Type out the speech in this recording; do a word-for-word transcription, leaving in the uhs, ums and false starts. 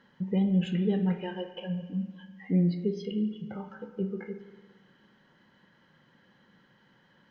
L'écrivaine Julia Margaret Cameron fut une spécialiste du portrait évocatif.